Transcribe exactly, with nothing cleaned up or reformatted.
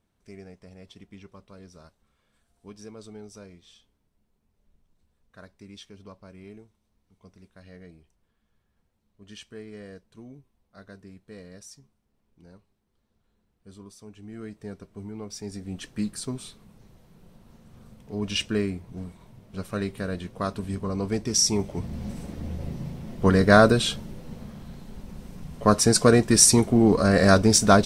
tem ali na internet, ele pediu para atualizar. Vou dizer mais ou menos as características do aparelho enquanto ele carrega aí. O display é True H D I P S, né? Resolução de mil e oitenta por mil novecentos e vinte pixels. O display, já falei que era de quatro vírgula noventa e cinco polegadas. quatrocentos e quarenta e cinco é a densidade